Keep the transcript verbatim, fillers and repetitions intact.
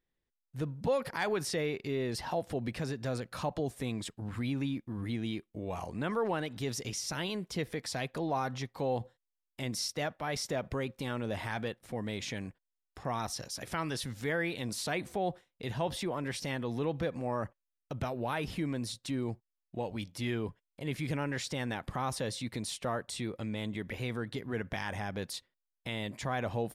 The book, I would say, is helpful because it does a couple things really, really well. Number one, it gives a scientific, psychological, and step-by-step breakdown of the habit formation process. I found this very insightful. It helps you understand a little bit more about why humans do what we do. And if you can understand that process, you can start to amend your behavior, get rid of bad habits, and try to hope